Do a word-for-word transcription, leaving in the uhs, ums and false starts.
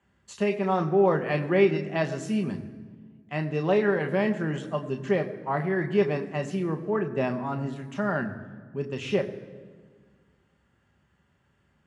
taken on board and rated as a seaman, and the later adventures of the trip are here given as he reported them on his return with the ship.